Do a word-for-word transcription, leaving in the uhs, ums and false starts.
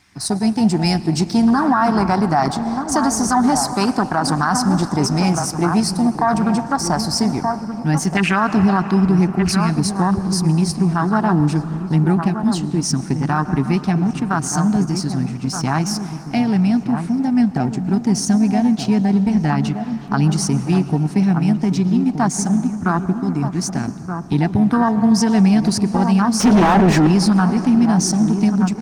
sob o entendimento de que não há ilegalidade se a decisão respeita o prazo máximo de três meses previsto no Código de Processo Civil. No S T J, o relator do recurso em habeas corpus, ministro Raul Araújo, lembrou que a Constituição Federal prevê que a motivação das decisões judiciais é elemento fundamental de proteção e garantia da liberdade, além de servir como ferramenta de limitação do próprio poder do Estado. Ele apontou alguns elementos que podem auxiliar o juízo na determinação do tempo de